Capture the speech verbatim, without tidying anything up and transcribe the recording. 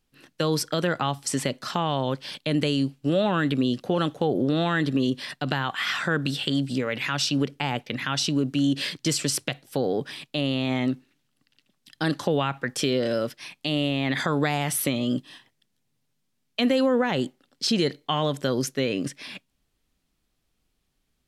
those other officers had called and they warned me, quote unquote, warned me about her behavior and how she would act and how she would be disrespectful and uncooperative and harassing. And they were right. She did all of those things.